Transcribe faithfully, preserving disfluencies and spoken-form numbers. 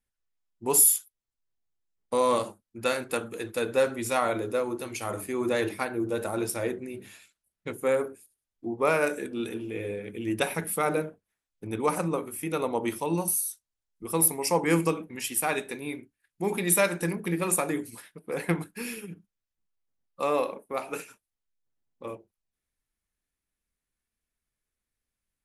بص، اه ده انت انت ده بيزعل ده، وده مش عارف ايه، وده يلحقني، وده تعالى ساعدني. فاهم؟ وبقى ال- ال- اللي يضحك فعلا ان الواحد ل- فينا لما بيخلص بيخلص المشروع بيفضل مش يساعد التانيين، ممكن يساعد التانيين، ممكن يخلص عليهم. فاهم؟ اه فاحنا اه